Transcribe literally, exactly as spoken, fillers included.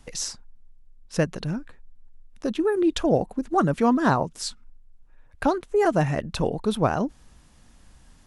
"Yes," said the duck, "that you only talk with one of your mouths. Can't the other head talk as well?"